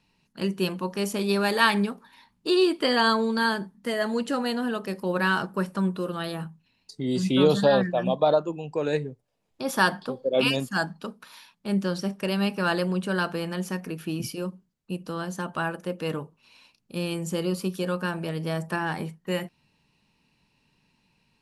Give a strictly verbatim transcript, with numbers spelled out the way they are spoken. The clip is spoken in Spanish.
el tiempo que se lleva el año y te da una, te da mucho menos de lo que cobra, cuesta un turno allá. Sí, sí, o Entonces, la sea, está verdad, más barato que un colegio, exacto, literalmente. exacto. Entonces, créeme que vale mucho la pena el sacrificio y toda esa parte, pero eh, en serio sí quiero cambiar ya esta, este